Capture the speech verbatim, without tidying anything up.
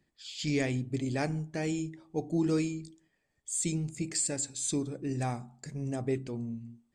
Ŝiaj brilantaj okuloj sin fiksas sur la knabeton.